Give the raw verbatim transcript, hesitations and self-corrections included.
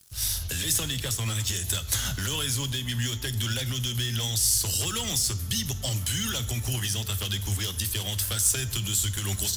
Les syndicats s'en inquiètent. Le réseau des bibliothèques de l'Agglo de Baie lance, relance Bibre en bulle, un concours visant à faire découvrir différentes facettes de ce que l'on considère